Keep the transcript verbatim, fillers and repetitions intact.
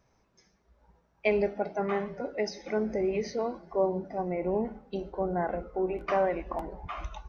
El departamento es fronterizo con Camerún y con la República del Congo.